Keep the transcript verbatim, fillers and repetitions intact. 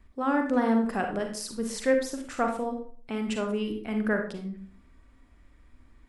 Lard lamb cutlets with strips of truffle, anchovy, and gherkin.